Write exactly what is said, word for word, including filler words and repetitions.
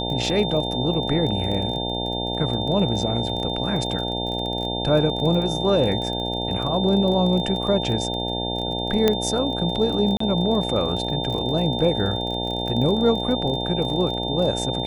He shaved off the little beard he had, covered one of his eyes with a plaster, tied up one of his legs, and hobbling along on two crutches, appeared so completely metamorphosed into a lame beggar that no real cripple could have looked less of a